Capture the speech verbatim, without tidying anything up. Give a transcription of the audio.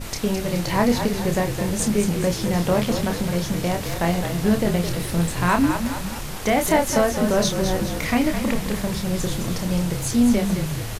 Gegenüber dem Tagesspiegel gesagt, wir müssen gegenüber China deutlich machen, welchen Wert Freiheit und Bürgerrechte für uns haben. Deshalb sollten deutsche Behörden keine Produkte von chinesischen Unternehmen beziehen, deren